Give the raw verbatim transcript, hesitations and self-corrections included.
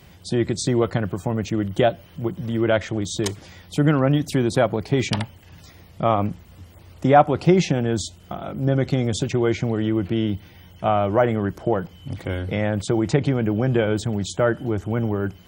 so you could see what kind of performance you would get, what you would actually see. So we're going to run you through this application. Um, the application is uh, mimicking a situation where you would be uh, writing a report. Okay. And so we take you into Windows, and we start with WinWord.